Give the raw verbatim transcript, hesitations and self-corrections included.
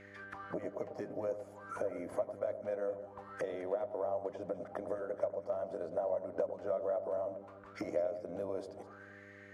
We equipped it with a front-to-back mirror, a wraparound, which has been converted a couple times. It is now our new double jog wraparound. He has the newest